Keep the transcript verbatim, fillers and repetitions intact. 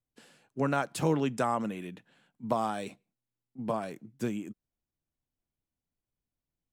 we're not totally dominated by by the